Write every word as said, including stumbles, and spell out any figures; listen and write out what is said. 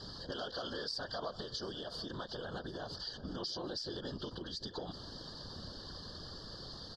El alcalde sacaba pecho y afirma que la Navidad no solo es el evento turístico